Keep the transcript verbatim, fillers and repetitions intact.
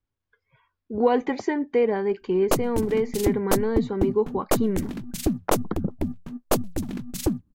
Walter se entera de que ese hombre es el hermano de su amigo Joaquim.